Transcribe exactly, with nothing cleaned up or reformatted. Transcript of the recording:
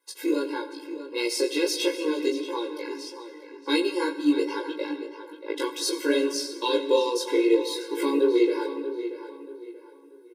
Feel unhappy? May I suggest checking out the new podcast, Finding Happy with Happy Dad. I talked to some friends, oddballs, creatives, who found their way to happiness.